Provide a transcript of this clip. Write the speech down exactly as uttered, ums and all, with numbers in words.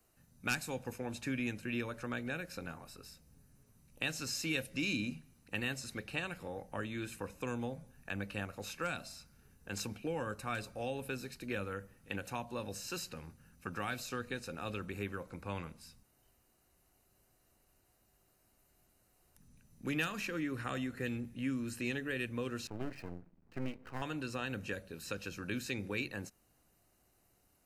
Maxwell performs two D and three D electromagnetics analysis. ANSYS C F D and ANSYS Mechanical are used for thermal and mechanical stress. And Simplorer ties all the physics together in a top-level system for drive circuits and other behavioral components. We now show you how you can use the integrated motor solution to meet common design objectives such as reducing weight and